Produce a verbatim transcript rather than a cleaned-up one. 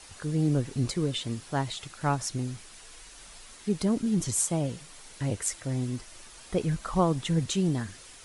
A gleam of intuition flashed across me. "You don't mean to say," I exclaimed, "that you're called Georgina?"